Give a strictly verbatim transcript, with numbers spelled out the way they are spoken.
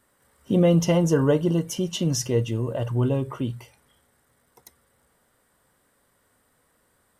He maintains a regular teaching schedule at Willow Creek.